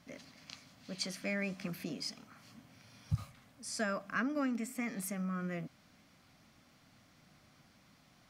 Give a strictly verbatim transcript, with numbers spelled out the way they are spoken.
which is very confusing. So I'm going to sentence him on the